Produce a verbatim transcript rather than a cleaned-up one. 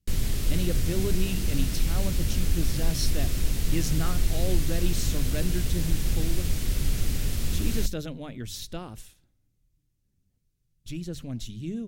any ability, any talent that you possess that is not already surrendered to him fully. Jesus doesn't want your stuff. Jesus wants you.